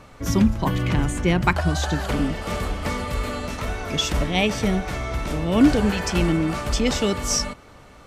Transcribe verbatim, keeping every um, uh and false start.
zum Podcast der Backhaus Stiftung. Gespräche rund um die Themen Tierschutz,